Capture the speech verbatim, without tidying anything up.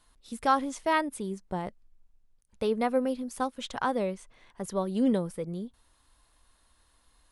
He's got his fancies, but they've never made him selfish to others, as well you know, Sydney.